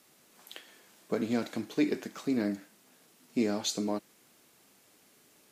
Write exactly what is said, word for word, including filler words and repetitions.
When he had completed the cleaning, he asked the man